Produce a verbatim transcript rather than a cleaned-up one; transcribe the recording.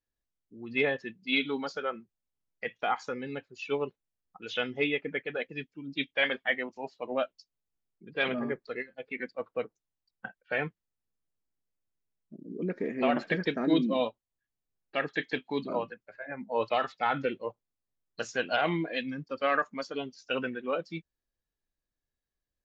ودي هتديله مثلا حته احسن منك في الشغل، علشان هي كده كده اكيد التول دي بتعمل حاجه، بتوفر وقت، بتعمل حاجه اه بطريقه اكيوريت اكتر. فاهم؟ بقول لك إيه، هي تعرف محتاجه تكتب كود تتعلم. اه تعرف تكتب كود اه اه تبقى فاهم اه تعرف تعدل اه بس الاهم ان انت تعرف مثلا تستخدم دلوقتي